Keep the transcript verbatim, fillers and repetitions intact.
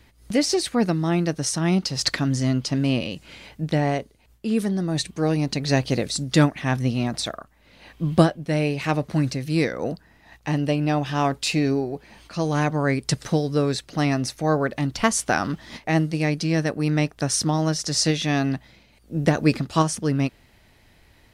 This is where the mind of the scientist comes in to me, that even the most brilliant executives don't have the answer, but they have a point of view and they know how to collaborate to pull those plans forward and test them. And the idea that we make the smallest decision that we can possibly make.